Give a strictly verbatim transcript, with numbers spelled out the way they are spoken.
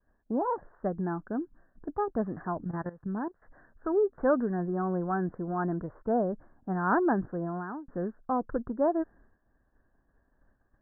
"Yes," said Malcolm, "but that doesn't help matters much, for we children are the only ones who want him to stay, and our monthly allowances all put together